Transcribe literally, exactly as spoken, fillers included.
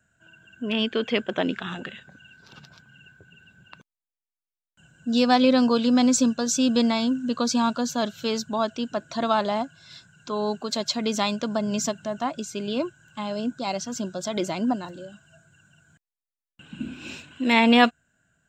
यहीं तो थे, पता नहीं कहाँ गए। ये वाली रंगोली मैंने सिंपल सी बनाई बिकॉज़ यहाँ का सरफेस बहुत ही पत्थर वाला है, तो कुछ अच्छा डिज़ाइन तो बन नहीं सकता था, इसीलिए आई वही प्यारा सा सिंपल सा डिज़ाइन बना लिया। मैंने अब